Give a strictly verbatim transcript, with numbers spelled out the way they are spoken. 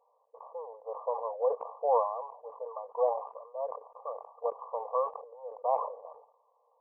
seems if from her white forearm within my grasp a magic prince swept from her to me in Bethlehem.